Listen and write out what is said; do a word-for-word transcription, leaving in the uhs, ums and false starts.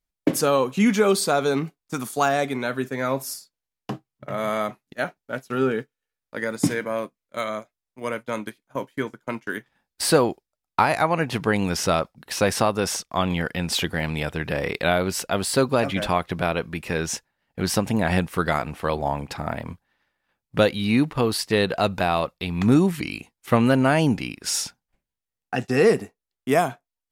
So huge oh seven to the flag and everything else. Uh, yeah, that's really all I got to say about uh, what I've done to help heal the country. So I, I wanted to bring this up because I saw this on your Instagram the other day, and I was I was so glad okay. you talked about it because it was something I had forgotten for a long time. But you posted about a movie from the nineties. I did. Yeah.